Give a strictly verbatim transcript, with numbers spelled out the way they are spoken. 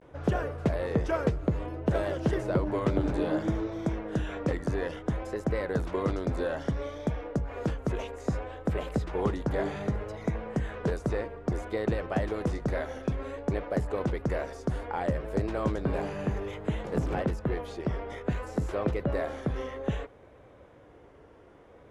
Hey, hey, sa bonunca. Exit, ses teres bonunca. Flex, flex, bodyguard. Beste, skele biological. Nepascopicus, I am phenomenal. That's my description. Si son que tal.